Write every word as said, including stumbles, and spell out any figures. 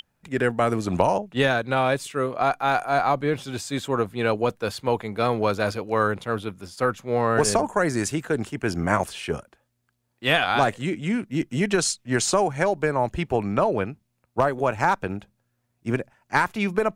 to get everybody that was involved. Yeah, no, it's true. I, I, I'll be interested to see sort of, you know, what the smoking gun was, as it were, in terms of the search warrant. What's and, so crazy is he couldn't keep his mouth shut. Yeah. Like, I, you, you, you, you just, you're so hell-bent on people knowing, right, what happened, even after you've been a